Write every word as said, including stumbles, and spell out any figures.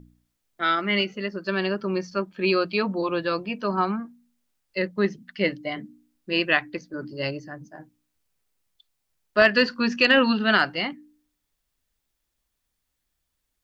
हाँ, मैंने इसीलिए सोचा, मैंने कहा तुम इस वक्त फ्री होती हो, बोर हो जाओगी, तो हम क्विज खेलते हैं। मेरी प्रैक्टिस भी होती जाएगी साथ साथ। पर तो इस क्विज के ना रूल्स बनाते हैं।